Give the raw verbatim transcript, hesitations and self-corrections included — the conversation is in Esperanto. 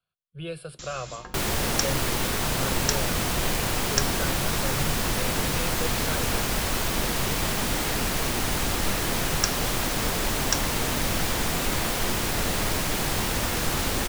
Vi estas prava.